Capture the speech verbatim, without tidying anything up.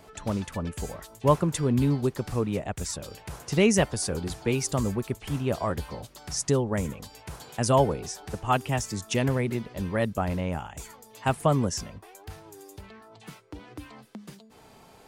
twenty twenty-four. Welcome to a new Wikipedia episode. Today's episode is based on the Wikipedia article, Still Raining. As always, the podcast is generated and read by an A I. Have fun listening.